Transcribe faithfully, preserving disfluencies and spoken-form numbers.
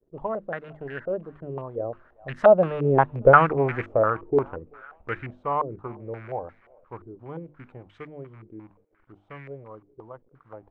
The horrified intruder heard the two-year-old yell and saw the maniac bound over the fire toward him, but he saw and heard no more, for his limbs became suddenly endued with something like electric vitality.